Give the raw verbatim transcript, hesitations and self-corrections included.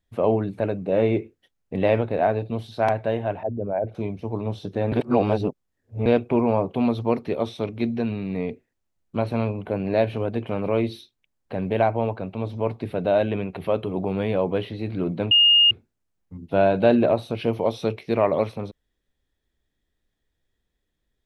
في اول ثلاث دقايق. اللعيبه كانت قعدت نص ساعه تايهه لحد ما عرفوا يمسكوا النص تاني. توماس غياب تورو- توماس بارتي اثر جدا، ان مثلا كان لاعب شبه ديكلان رايس كان بيلعب هو مكان توماس بارتي، فده اقل من كفاءته الهجوميه او باش يزيد لقدام. فده اللي اثر، شايفه اثر كتير على ارسنال.